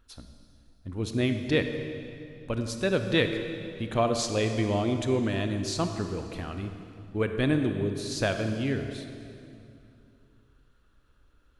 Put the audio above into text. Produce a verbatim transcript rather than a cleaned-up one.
and was named Dick, but instead of Dick, he caught a slave belonging to a man in Sumterville County who had been in the woods seven years.